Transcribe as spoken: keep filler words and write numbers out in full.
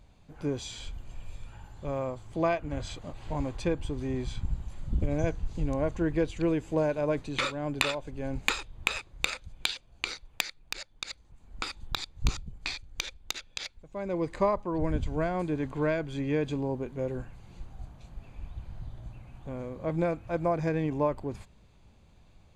this uh, flatness on the tips of these, and that, you know, after it gets really flat, I like to just round it off again. I find that with copper, when it's rounded, it grabs the edge a little bit better. Uh, I've not I've not had any luck with